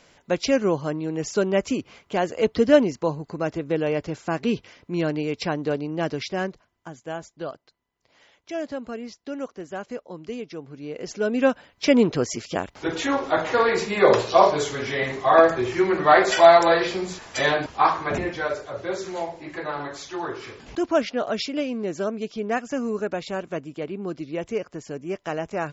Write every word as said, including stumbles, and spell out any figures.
و چه روحانیون سنتی که از ابتدا نیز با حکومت ولایت فقیه میانه چندانی نداشتند از دست داد. جاناتان پاریس دو نقطه ضعف عمده جمهوری اسلامی را چنین توصیف کرد: The two Achilles heels of this regime are the human rights violations and Ahmadinejad's abysmal economic stewardship. دو پاشنه آشیل این نظام، یکی نقض حقوق بشر و دیگری مدیریت اقتصادی غلط